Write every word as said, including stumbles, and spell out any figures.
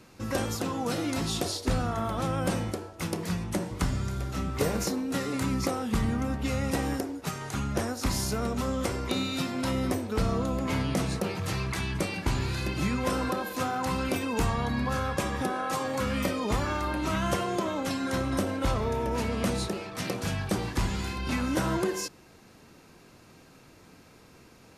That's the way it should start. Dancing days are here again as the summer evening glows. You are my flower, you are my power, you are my woman who knows. You know it's